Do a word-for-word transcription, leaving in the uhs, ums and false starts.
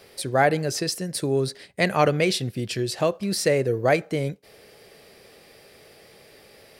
Writing assistant tools and automation features help you say the right thing